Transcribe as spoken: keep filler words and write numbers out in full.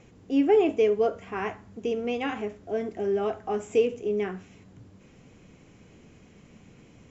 Even if they worked hard they may not have earned a lot or saved enough